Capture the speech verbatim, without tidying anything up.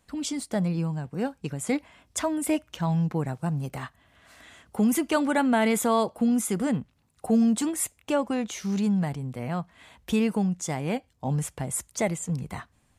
통신수단을 이용하고요. 이것을 청색경보라고 합니다. 공습경보란 말에서 공습은 공중습격을 줄인 말인데요. 빌공자에 엄습할 습자를 씁니다.